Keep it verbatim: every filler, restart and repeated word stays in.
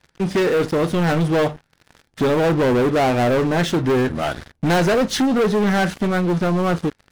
اینکه ارتباطتون هنوز با جناب آقای بابایی برقرار نشده. بله. نظرت چی بود راجع به این حرفی که من گفتم؟ من